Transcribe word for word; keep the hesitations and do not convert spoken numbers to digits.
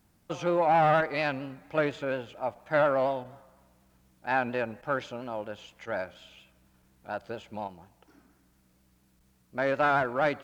Those who are in places of peril and in personal distress at this moment, may thy righteousness